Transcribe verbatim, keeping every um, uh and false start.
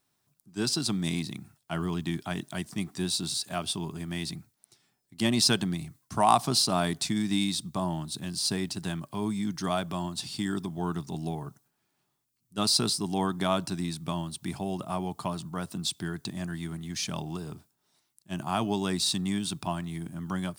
this is amazing. I really do. I, I think this is absolutely amazing. Again, he said to me, prophesy to these bones and say to them, O you dry bones, hear the word of the Lord. Thus says the Lord God to these bones, behold, I will cause breath and spirit to enter you, and you shall live. And I will lay sinews upon you and bring up